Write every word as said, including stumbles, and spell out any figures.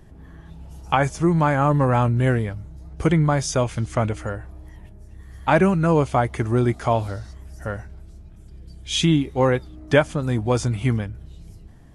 I threw my arm around Miriam, putting myself in front of her. I don't know if I could really call her, her. She or it definitely wasn't human.